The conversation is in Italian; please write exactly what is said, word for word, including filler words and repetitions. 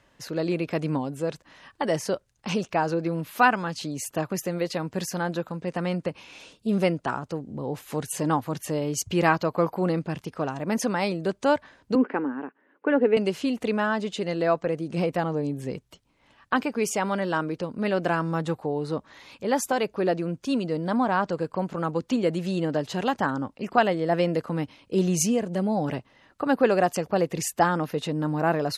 sulla lirica di Mozart. Adesso è il caso di un farmacista. Questo invece è un personaggio completamente inventato, o forse no, forse ispirato a qualcuno in particolare, ma insomma è il dottor Dulcamara, quello che vende filtri magici nelle opere di Gaetano Donizetti. Anche qui siamo nell'ambito melodramma giocoso e la storia è quella di un timido innamorato che compra una bottiglia di vino dal ciarlatano, il quale gliela vende come elisir d'amore, come quello grazie al quale Tristano fece innamorare la sua